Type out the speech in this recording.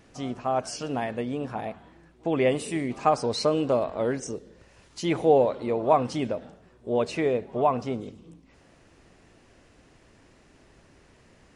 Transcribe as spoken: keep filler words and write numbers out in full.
即他吃奶的婴孩，不连续他所生的儿子，既或有忘记的，我却不忘记你。